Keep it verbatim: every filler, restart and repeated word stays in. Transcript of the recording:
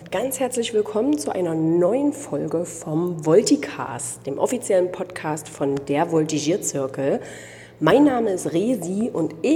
Ganz herzlich willkommen zu einer neuen Folge vom Volticast, dem offiziellen Podcast von der Voltigierzirkel. Mein Name ist Resi und ich